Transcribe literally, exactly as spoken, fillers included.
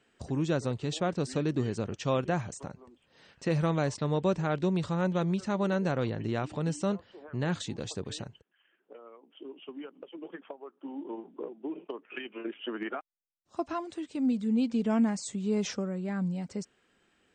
خروج از آن کشور تا سال دو هزار و چهارده هستند. تهران و اسلام آباد هر دو می‌خواهند و می‌توانند در آینده افغانستان نقشی داشته باشند. خب همونطور که می‌دونید ایران از سوی شورای امنیت